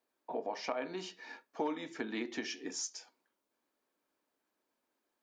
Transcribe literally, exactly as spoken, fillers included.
aber wahrscheinlich polyphyletisch ist.